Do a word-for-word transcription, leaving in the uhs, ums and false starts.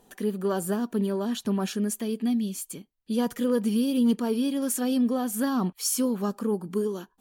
Открыв глаза, поняла, что машина стоит на месте. Я открыла дверь и не поверила своим глазам. Все вокруг было